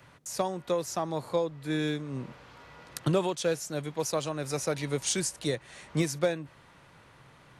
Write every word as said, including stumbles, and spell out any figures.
Są to samochody nowoczesne, wyposażone w zasadzie we wszystkie niezbędne